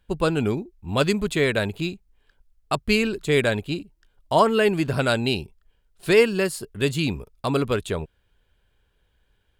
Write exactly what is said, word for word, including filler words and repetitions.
పన్నును మదింపు చేయడానికి, అప్పీల్ చేయడానికి ఆన్ లైన్ విధానాన్ని ఫేల్ లెస్ రెఝీమ్ అమలుపరచాము.